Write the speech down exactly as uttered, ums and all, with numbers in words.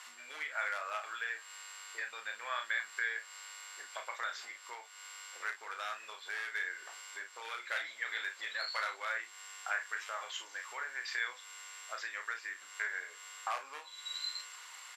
muy agradable y en donde nuevamente el Papa Francisco, recordándose de, de todo el cariño que le tiene al Paraguay, ha expresado sus mejores deseos al señor presidente Abdo